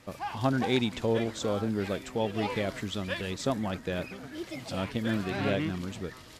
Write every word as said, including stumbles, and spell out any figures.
one hundred eighty total, so I think there's like twelve recaptures on the day, something like that. Uh, I can't remember the exact numbers, but